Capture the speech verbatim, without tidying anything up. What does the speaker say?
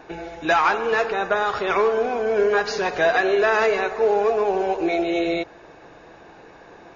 لعلك باخع نفسك ألا يكونوا مؤمنين.